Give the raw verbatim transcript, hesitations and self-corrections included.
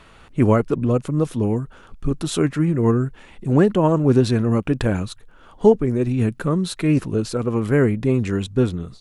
He wiped the blood from the floor, put the surgery in order, and went on with his interrupted task, hoping that he had come scatheless out of a very dangerous business.